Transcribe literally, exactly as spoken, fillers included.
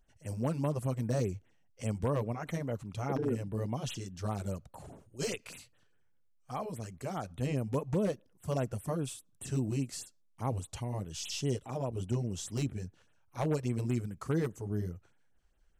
in one motherfucking day. And bro, when I came back from Thailand, bro, my shit dried up quick. I was like, God damn. But but for like the first two weeks, I was tired as shit. All I was doing was sleeping. I wasn't even leaving the crib for real.